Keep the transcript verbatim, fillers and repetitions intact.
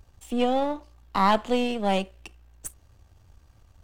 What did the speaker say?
feel oddly like